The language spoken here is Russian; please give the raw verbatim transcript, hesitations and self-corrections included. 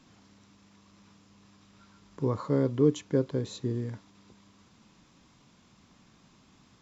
плохая дочь пятая серия